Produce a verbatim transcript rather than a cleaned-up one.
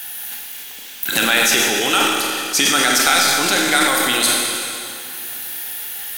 Nennen wir jetzt hier Corona, sieht man ganz klar, es ist runtergegangen auf minus